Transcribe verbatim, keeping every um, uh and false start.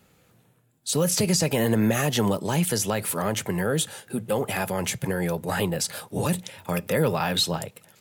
So let's take a second and imagine what life is like for entrepreneurs who don't have entrepreneurial blindness. What are their lives like?